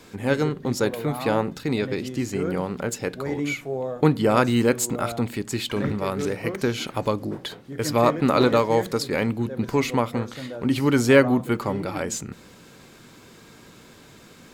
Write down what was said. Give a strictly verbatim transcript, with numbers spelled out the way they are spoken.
Herren und seit fünf Jahren trainiere ich die Senioren als Head Coach. Und ja, die letzten achtundvierzig Stunden waren sehr hektisch, aber gut. Es warten alle darauf, dass wir einen guten Push machen und ich wurde sehr gut willkommen geheißen.